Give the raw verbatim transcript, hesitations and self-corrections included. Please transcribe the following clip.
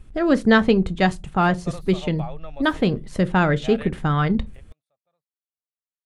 There was nothing to justify suspicion, nothing so far as she could find.